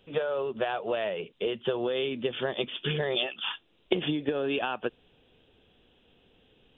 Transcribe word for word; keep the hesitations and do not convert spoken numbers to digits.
go that way. It's a way different experience if you go the opposite.